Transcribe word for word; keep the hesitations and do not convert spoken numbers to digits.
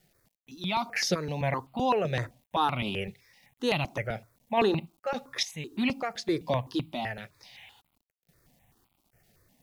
jakson numero kolme pariin. Tiedättekö, mä olin kaksi, yli kaksi viikkoa kipeänä.